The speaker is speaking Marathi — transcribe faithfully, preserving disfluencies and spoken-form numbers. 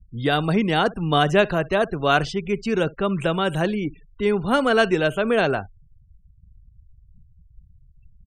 या महिन्यात माझ्या खात्यात वार्षिकीची रक्कम जमा झाली तेव्हा मला दिलासा मिळाला.